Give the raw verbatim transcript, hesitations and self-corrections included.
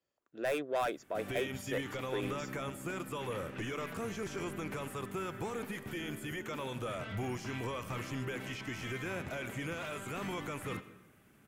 Lay White by T M T V kanalında konser zалы. Яраткан жырчыгыздын концерти бары тик T M T V каналында. Бу жумга һәм шимбә кичке җидедә Әлфинә Әзгамова концерт.